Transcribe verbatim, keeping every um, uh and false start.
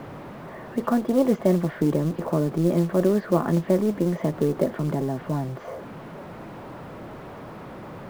We continue to stand for freedom, equality, and for those who are unfairly being separated from their loved ones.